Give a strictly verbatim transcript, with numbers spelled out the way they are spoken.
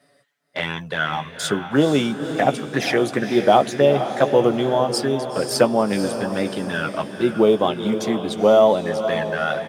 And, um, so really, that's what the show's gonna be about today, a couple other nuances, but someone who's been making a a big wave on YouTube as well and has been, uh,